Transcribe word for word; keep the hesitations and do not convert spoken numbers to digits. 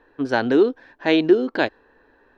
giả nữ hay nữ cải